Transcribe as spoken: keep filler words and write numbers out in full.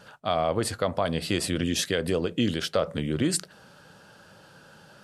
А в этих компаниях есть юридические отделы или штатный юрист.